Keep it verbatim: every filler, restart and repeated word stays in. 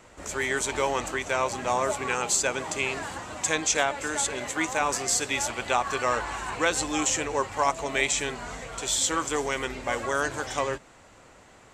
Three years ago on three thousand dollars, we now have seventeen, ten chapters, and three thousand cities have adopted our resolution or proclamation to serve their women by wearing her color.